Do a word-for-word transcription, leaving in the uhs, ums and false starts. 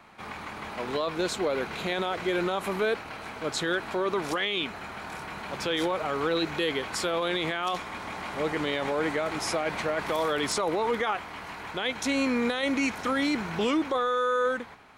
I love this weather, cannot get enough of it. Let's hear it for the rain. I'll tell you what, I really dig it. So anyhow, look at me, I've already gotten sidetracked already. So what we got? nineteen ninety-three Bluebird.